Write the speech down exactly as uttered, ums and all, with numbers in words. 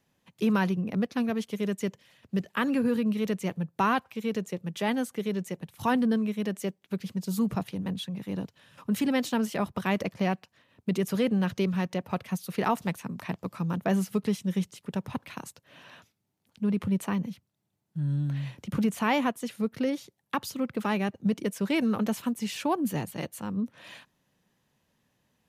ehemaligen Ermittlern, glaube ich, geredet. Sie hat mit Angehörigen geredet. Sie hat mit Bart geredet. Sie hat mit Janice geredet. Sie hat mit Freundinnen geredet. Sie hat wirklich mit so super vielen Menschen geredet. Und viele Menschen haben sich auch bereit erklärt, mit ihr zu reden, nachdem halt der Podcast so viel Aufmerksamkeit bekommen hat, weil es ist wirklich ein richtig guter Podcast. Nur die Polizei nicht. Mhm. Die Polizei hat sich wirklich absolut geweigert, mit ihr zu reden und das fand sie schon sehr seltsam.